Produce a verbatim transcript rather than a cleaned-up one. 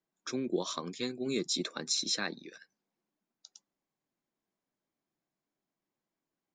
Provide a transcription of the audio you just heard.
中国航天工业集团旗下一员。